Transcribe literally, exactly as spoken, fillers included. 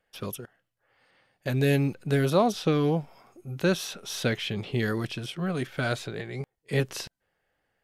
filter. And then there's also this section here, which is really fascinating. It's